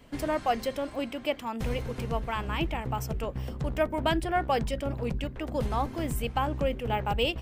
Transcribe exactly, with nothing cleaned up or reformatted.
অঞ্চলৰ পৰ্যটন উদ্যোগে ঠন ধৰি উঠিব পৰা নাই তাৰ পাছতো উত্তৰ পূৰ্বাঞ্চলৰ পৰ্যটন উদ্যোগটোকো নকৈ জীপাল কৰি তোলাৰ বাবে